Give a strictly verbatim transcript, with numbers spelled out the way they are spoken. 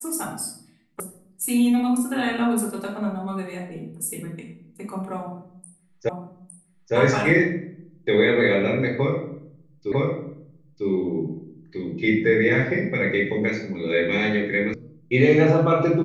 usamos. Sí, no me gusta traer la bolsotota cuando andamos de viaje, pues sirve que te compro ¿Sabes ropa. qué? Te voy a regalar mejor tu, tu, tu kit de viaje para que ahí pongas como lo de baño, cremas. Y dejas aparte tu